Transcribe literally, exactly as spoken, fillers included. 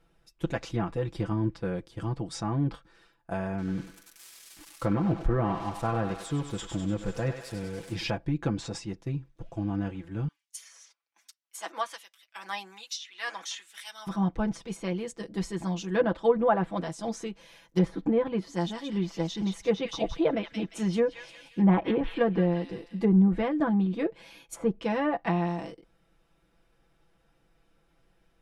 c'est toute la clientèle qui rentre, euh, qui rentre au centre. Euh, comment on peut en, en faire la lecture de ce qu'on a peut-être euh, échappé comme société pour qu'on en arrive là? Ça, moi, ça fait un an et demi que je suis là, donc je suis vraiment, vraiment pas une spécialiste de, de ces enjeux-là. Notre rôle, nous, à la Fondation, c'est de soutenir les usagères et les usagers. Mais ce que j'ai compris avec mes petits yeux naïfs là, de, de, de nouvelles dans le milieu, c'est que... Euh,